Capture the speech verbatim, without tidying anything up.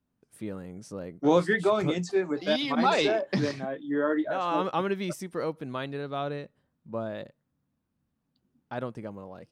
feelings. Like, well, if you're going into it with that you mindset, might. then uh, you're already. No, I'm, I'm gonna be super open minded about it, but I don't think I'm gonna like